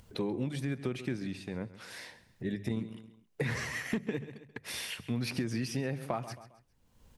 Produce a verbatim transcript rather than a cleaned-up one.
Um dos diretores que existem, né? Ele tem... um dos que existem é fato